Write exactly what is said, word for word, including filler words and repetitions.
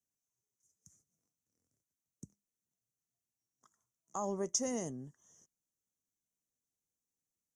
I'll return.